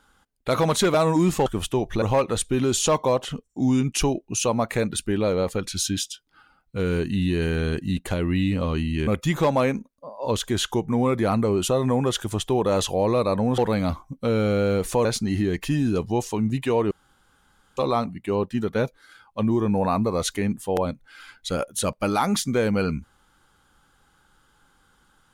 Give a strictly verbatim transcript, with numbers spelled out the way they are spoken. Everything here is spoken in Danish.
Der kommer til at være nogle udfordringer at forstå. På hold, der spillede så godt uden to så markante spillere, i hvert fald til sidst, øh, i, øh, i Kyrie. Og i, øh. Når de kommer ind og skal skubbe nogle af de andre ud, så er der nogen, der skal forstå deres roller. Der er nogle udfordringer øh, for pladsen i hierarkiet, og hvorfor vi gjorde det så langt, vi gjorde dit og dat, og nu er der nogle andre, der skal ind foran. Så, så balancen derimellem,